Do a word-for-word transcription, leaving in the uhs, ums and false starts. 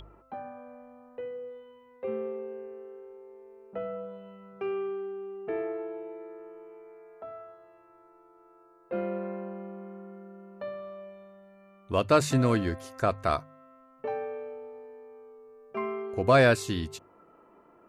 私の行き方。小林一。